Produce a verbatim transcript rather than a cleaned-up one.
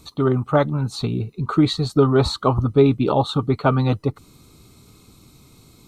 during pregnancy increases the risk of the baby also becoming addicted.